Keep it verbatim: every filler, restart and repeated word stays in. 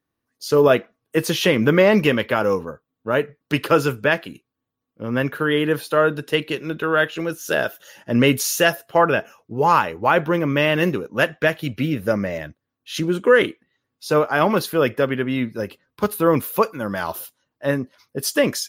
So, like, it's a shame. The man gimmick got over, right? Because of Becky. And then creative started to take it in a direction with Seth and made Seth part of that. Why? Why bring a man into it? Let Becky be the man. She was great. So I almost feel like W W E like puts their own foot in their mouth, and it stinks.